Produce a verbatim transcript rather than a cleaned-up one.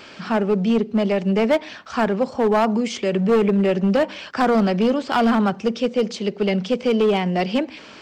Harbi birikmelerinde ve harbi hova güçleri bölümlerinde koronavirus alamatlı ketelçilik bilen ketelleyenler hem